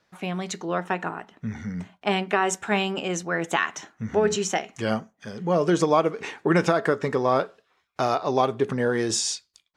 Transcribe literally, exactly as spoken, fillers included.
family to glorify God. Mm-hmm. And guys, praying is where it's at. Mm-hmm. What would you say? Yeah. Well, there's a lot of, we're going to talk, I think, a lot, uh, a lot of different areas